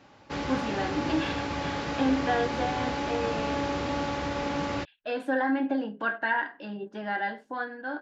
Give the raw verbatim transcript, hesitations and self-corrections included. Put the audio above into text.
Posiblemente. Entonces, eh, eh, solamente le importa eh, llegar al fondo